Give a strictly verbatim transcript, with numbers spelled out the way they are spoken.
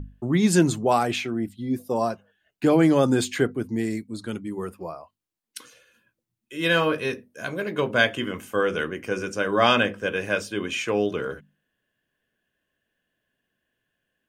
reasons why, Sharif, you thought going on this trip with me was going to be worthwhile? You know, it, I'm going to go back even further because it's ironic that it has to do with shoulder.